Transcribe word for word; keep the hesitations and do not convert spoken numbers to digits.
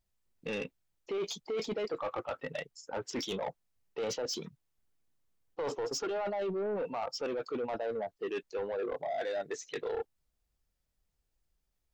うん。定期、定期代とかかかってないです。あ、月の電車賃。そうそうそう、それはない分、まあ、それが車代になってるって思えば、まあ、あれなんですけど、